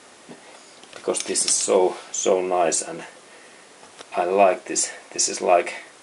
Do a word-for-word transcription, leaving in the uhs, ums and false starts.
because this is so so nice, and I like this. This is like